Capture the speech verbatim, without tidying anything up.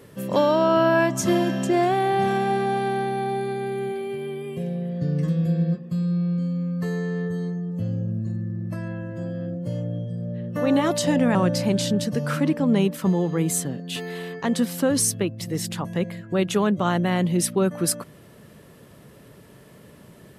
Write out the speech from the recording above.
or today. We now turn our attention to the critical need for more research. And to first speak to this topic, we're joined by a man whose work was